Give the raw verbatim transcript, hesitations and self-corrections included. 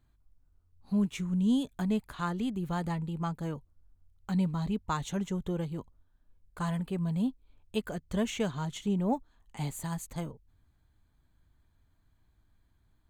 હું જૂની અને ખાલી દીવાદાંડીમાં ગયો અને મારી પાછળ જોતો રહ્યો કારણ કે મને એક અદૃશ્ય હાજરીનો અહેસાસ થયો.